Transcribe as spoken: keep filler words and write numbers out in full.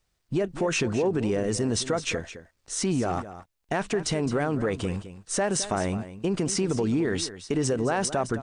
Yet Porsche Guobadia is in the structure. See ya. After ten groundbreaking, satisfying, inconceivable years, it is at last opportune